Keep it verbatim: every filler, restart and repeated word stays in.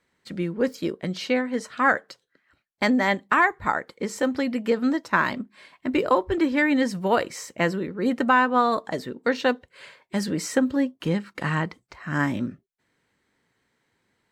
to be with you and share his heart. And then our part is simply to give him the time and be open to hearing his voice as we read the Bible, as we worship, as we simply give God time.